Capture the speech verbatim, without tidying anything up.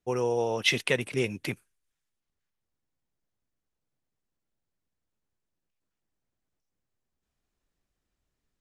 loro cerchia di clienti.